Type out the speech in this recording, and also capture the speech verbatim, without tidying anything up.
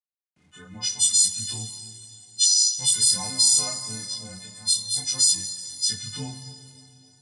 Euh, moi, je pense que c'est plutôt... Je pense que c'est vraiment ça que les gens sont censés passer. C'est plutôt...